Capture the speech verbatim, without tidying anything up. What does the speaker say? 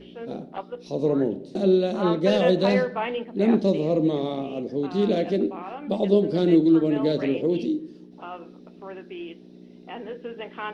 حضرموت. القاعدة لم تظهر مع الحوثي، لكن بعضهم كانوا يقولوا بنقاتل الحوثي.